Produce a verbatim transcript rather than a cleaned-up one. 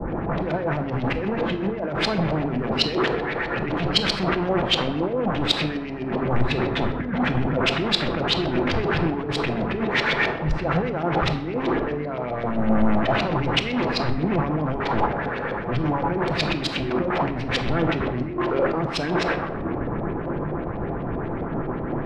littéraire américaine qui naît à la fin du dix-neuvième siècle et qui tire simplement son nom de ces cultes du papier, ce papier de très très mauvaise qualité, qui servait à imprimer et à, à fabriquer des livres à moindre coût. Je me rappelle que c'était aussi l'époque où les écrivains étaient payés un cent